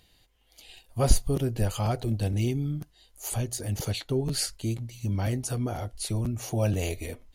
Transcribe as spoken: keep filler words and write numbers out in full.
Was würde der Rat unternehmen, falls ein Verstoß gegen die gemeinsame Aktion vorläge?